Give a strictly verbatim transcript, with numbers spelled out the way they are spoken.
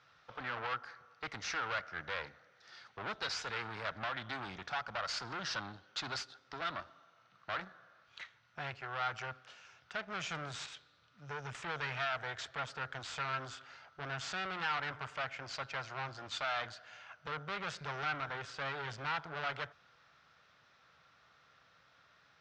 in your work, it can sure wreck your day. Well, with us today, we have Marty Dewey to talk about a solution to this dilemma. Marty? Thank you, Roger. Technicians, the, the fear they have, they express their concerns when they're sanding out imperfections such as runs and sags. Their biggest dilemma, they say, is not, will I get